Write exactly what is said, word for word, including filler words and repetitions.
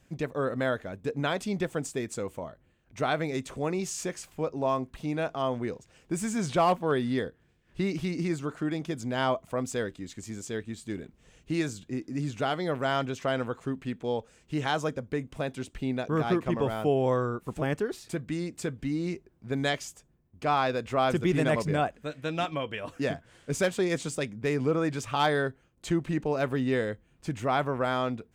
diff- or America, nineteen different states so far, driving a twenty-six foot long peanut on wheels. This is his job for a year. He he he is recruiting kids now from Syracuse because he's a Syracuse student. He is he, he's driving around just trying to recruit people. He has like the big Planters peanut recruit guy come people around for for Planters to be to be the next guy that drives to the be the next mobile. nut the, the Nutmobile. Yeah, essentially it's just like they literally just hire two people every year to drive around